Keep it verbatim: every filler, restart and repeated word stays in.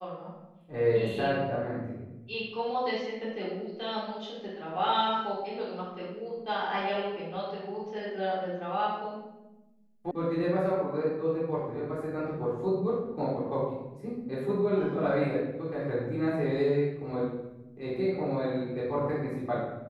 ¿Y, Exactamente. y cómo te sientes? ¿Te gusta mucho este trabajo? ¿Qué es lo que más te gusta? ¿Hay algo que no te guste del, tra- del trabajo? Porque ya he pasado por do- dos deportes. Yo pasé tanto por fútbol como por hockey, ¿sí? El fútbol de toda la Ajá. vida. Creo que Argentina se ve como el, eh, ¿qué? Como el deporte principal.